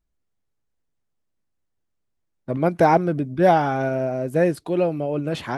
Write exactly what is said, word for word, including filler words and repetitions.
طب ما انت يا عم بتبيع آه، زي كولا وما قلناش